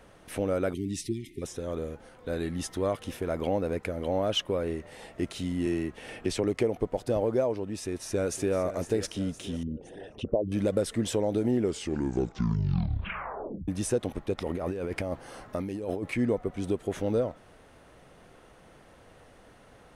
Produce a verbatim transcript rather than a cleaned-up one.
Ils font la, la grande histoire, c'est-à-dire l'histoire qui fait la grande avec un grand H, quoi, et, et, qui est, et sur lequel on peut porter un regard. Aujourd'hui, c'est un, un texte qui, qui, qui parle de la bascule sur l'an deux mille. Sur le vingt et unième. deux mille dix-sept, on peut peut-être le regarder avec un, un meilleur recul ou un peu plus de profondeur.